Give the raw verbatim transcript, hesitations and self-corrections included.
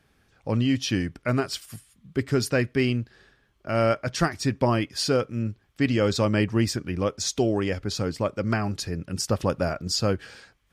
on YouTube, and that's f- because they've been uh, attracted by certain videos I made recently, like the story episodes, like The Mountain and stuff like that. And so